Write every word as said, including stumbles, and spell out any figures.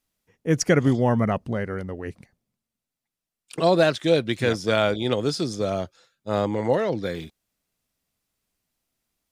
it's going to be warming up later in the week. Oh, that's good because, yeah. uh, you know, this is uh, uh, Memorial Day